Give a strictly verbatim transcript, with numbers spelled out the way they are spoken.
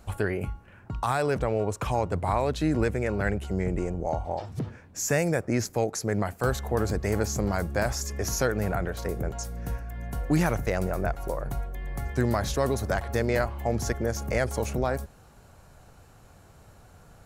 Three, I lived on what was called the Biology Living and Learning Community in Walhall. Saying that these folks made my first quarters at Davis some of my best is certainly an understatement. We had a family on that floor. Through my struggles with academia, homesickness, and social life,